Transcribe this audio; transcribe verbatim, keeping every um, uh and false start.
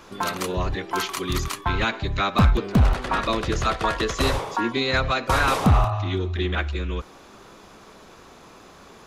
Dando ordem pros polícia, vem aqui acabar com o trato. Acaba onde isso acontecer, se vier vai gravar. Que o crime aqui no